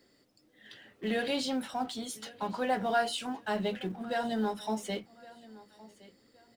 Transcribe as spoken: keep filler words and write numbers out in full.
Le régime franquiste, en collaboration avec le gouvernement français,